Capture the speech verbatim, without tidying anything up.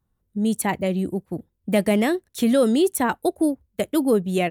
mita ɗari uku. Daga nan kilomita uku da ɗigo biyar